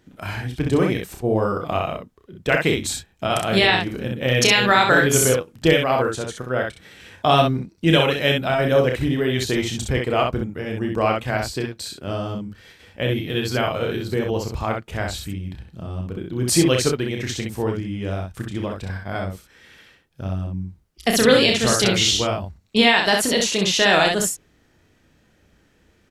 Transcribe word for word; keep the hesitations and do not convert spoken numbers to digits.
he's been doing it for uh, decades. Uh, yeah, and, and, Dan and Roberts. Dan Roberts, that's correct. Um, you know, and, and I know that community radio stations pick it up and, and rebroadcast it. Um, and it is now uh, is available as a podcast feed. Um, but it would seem like something interesting for the uh, for D L A R C to have. Um, it's a really interesting show. Well. Yeah, that's an interesting show. I listen.